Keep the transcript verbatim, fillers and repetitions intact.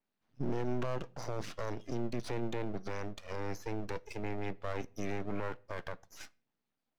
Member of an independent band harassing the enemy by irregular attacks.